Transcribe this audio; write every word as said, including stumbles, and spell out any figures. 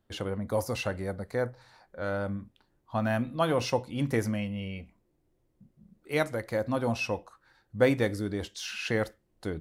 vagy ami gazdasági érdeket, hanem nagyon sok intézményi érdeket, nagyon sok beidegződést sértő